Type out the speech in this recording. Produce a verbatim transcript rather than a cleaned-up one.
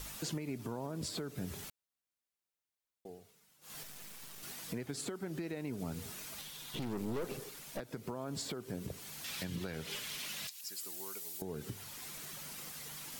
Jesus made a bronze serpent. And if a serpent bit anyone, he would look at the bronze serpent and live. This is the word of the Lord.